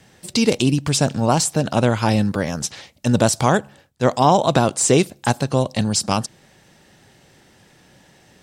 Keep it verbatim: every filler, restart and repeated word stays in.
fifty to eighty percent less than other high-end brands. And the best part? They're all about safe, ethical, and responsible.